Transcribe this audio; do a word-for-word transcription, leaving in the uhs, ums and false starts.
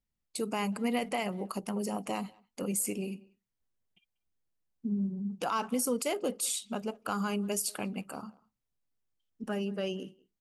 जो बैंक में रहता है वो खत्म हो जाता है, तो इसीलिए। हम्म, तो आपने सोचा है कुछ, मतलब कहाँ इन्वेस्ट करने का? वही वही।